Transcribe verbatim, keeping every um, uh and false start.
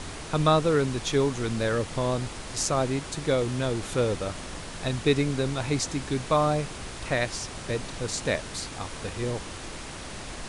Her mother and the children thereupon decided to go no further, and bidding them a hasty goodbye, Tess bent her steps up the hill.